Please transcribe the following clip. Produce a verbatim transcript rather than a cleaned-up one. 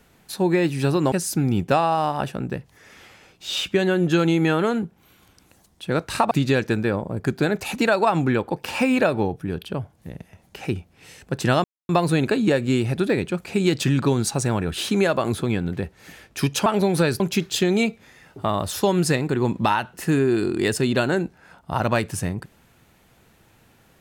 소개해 주셔서 너무 했습니다 하셨는데 십여 년 전이면은 제가 탑 디제이 할 때인데요. 그때는 테디라고 안 불렸고 K라고 불렸죠. 예, K. 뭐 지나간 방송이니까 이야기해도 되겠죠. K의 즐거운 사생활이요. 심야 방송이었는데 주초 방송사에서 청취층이 어, 수험생 그리고 마트에서 일하는 아르바이트생